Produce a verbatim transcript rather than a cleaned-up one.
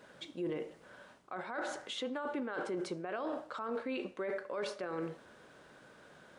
unit. Our harps should not be mounted to metal, concrete, brick, or stone.